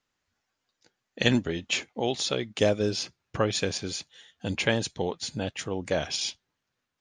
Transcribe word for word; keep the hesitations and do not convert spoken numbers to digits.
Enbridge also gathers, processes and transports natural gas.